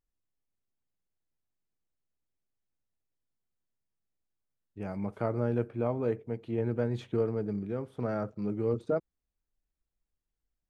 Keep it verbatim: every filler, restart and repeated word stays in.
Yani makarnayla pilavla ekmek yiyeni ben hiç görmedim biliyor musun hayatımda. Görsem